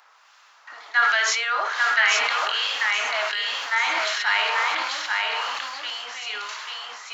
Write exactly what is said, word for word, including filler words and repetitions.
Number zero nine eight nine seven nine five five three zero.